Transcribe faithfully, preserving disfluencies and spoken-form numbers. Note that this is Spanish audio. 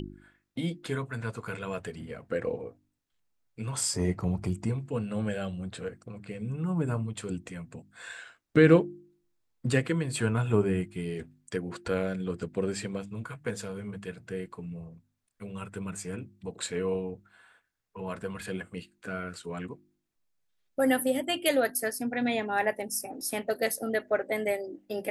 Y quiero aprender a tocar la batería, pero no sé, como que el tiempo no me da mucho, eh, como que no me da mucho el tiempo. Pero ya que mencionas lo de que te gustan los deportes y más, ¿nunca has pensado en meterte como en un arte marcial, boxeo o artes marciales mixtas o algo? Bueno, fíjate que el boxeo siempre me llamaba la atención. Siento que es un deporte en,